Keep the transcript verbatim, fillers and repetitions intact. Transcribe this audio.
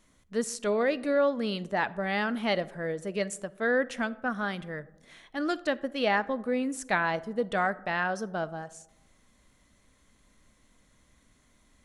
The Story Girl leaned that brown head of hers against the fir trunk behind her and looked up at the apple-green sky through the dark boughs above us.